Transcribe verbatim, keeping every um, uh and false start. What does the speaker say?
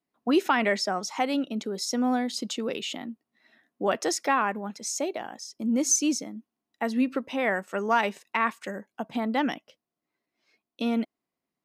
we find ourselves heading into a similar situation. What does God want to say to us in this season as we prepare for life after a pandemic? In